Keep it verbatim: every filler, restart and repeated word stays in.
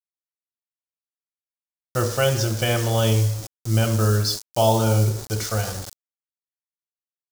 Her friends and family members followed the trend.